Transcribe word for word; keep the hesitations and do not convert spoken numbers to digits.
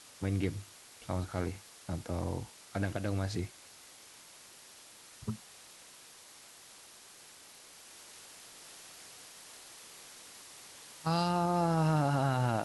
main game sama sekali atau kadang-kadang masih? Ah